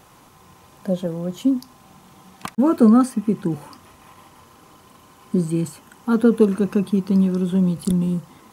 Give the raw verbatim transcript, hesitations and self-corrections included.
Даже очень. Вот у нас и петух здесь. А то только какие-то невразумительные